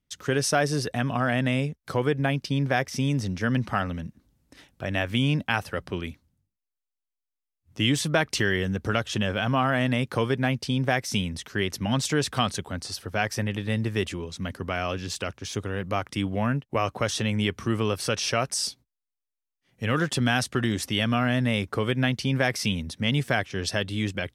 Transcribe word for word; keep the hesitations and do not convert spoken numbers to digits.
criticizes mRNA COVID nineteen vaccines in German parliament, by Naveen Athrappuli. The use of bacteria in the production of mRNA COVID nineteen vaccines creates monstrous consequences for vaccinated individuals, microbiologist Doctor Sucharit Bhakdi warned while questioning the approval of such shots. In order to mass-produce the mRNA COVID nineteen vaccines, manufacturers had to use bacteria